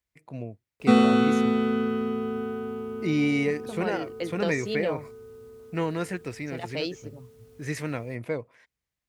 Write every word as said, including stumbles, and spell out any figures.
Como quebradizo. Y, eh, Como suena el el suena medio feo. tocino. No, no es el tocino, el Suena tocino tiene feísimo. sí suena bien feo.